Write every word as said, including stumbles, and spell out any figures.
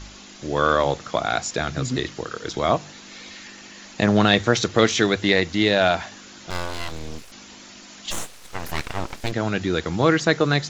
world-class downhill mm-hmm. skateboarder as well. And when I first approached her with the idea, um, I was like, oh, I think I want to do like a motorcycle next